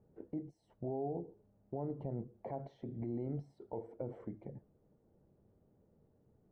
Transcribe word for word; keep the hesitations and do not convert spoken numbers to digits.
Its wall one can catch a glimpse of Africa.